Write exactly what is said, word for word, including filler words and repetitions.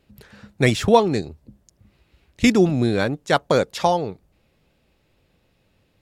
ในช่วงหนึ่งที่ดูเหมือนจะเปิดช่อง